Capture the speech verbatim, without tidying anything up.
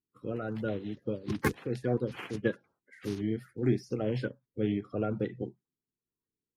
荷兰的一个一个撤销的市镇，属于弗里斯兰省，位于荷兰北部。